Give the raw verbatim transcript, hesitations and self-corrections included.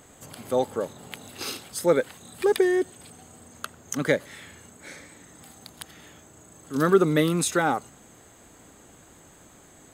Velcro. Slip it. Flip it. Okay. Remember the main strap.